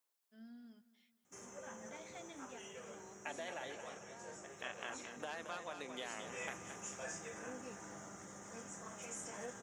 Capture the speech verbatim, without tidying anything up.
อืม ได้แค่ หนึ่ง อย่างเหรอ? อาจได้หลาย อา อาจได้มากกว่า หนึ่ง อย่าง ค่ะ โอ้ โอเค